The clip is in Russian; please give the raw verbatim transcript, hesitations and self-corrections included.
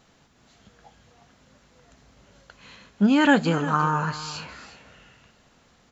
не родилась